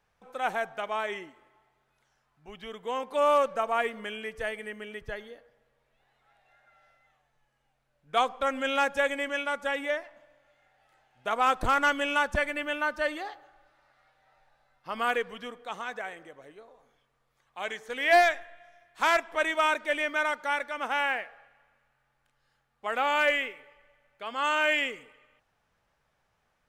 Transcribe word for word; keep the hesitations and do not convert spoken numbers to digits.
सूत्र है दवाई। बुजुर्गों को दवाई मिलनी चाहिए कि नहीं मिलनी चाहिए? डॉक्टर मिलना चाहिए कि नहीं मिलना चाहिए? दवाखाना मिलना चाहिए कि नहीं मिलना चाहिए? हमारे बुजुर्ग कहां जाएंगे भाइयों? और इसलिए हर परिवार के लिए मेरा कार्यक्रम है, पढ़ाई, कमाई,